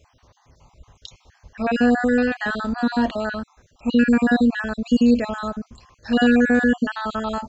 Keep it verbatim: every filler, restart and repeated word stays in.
Purnamada, Purnamidam, Purnamidam,